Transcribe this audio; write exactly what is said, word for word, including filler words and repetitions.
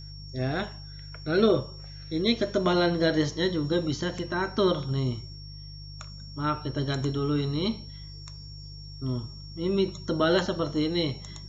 Ya. Lalu ini ketebalan garisnya juga bisa kita atur nih. Maaf, kita ganti dulu ini. Hmm, ini tebalnya seperti ini.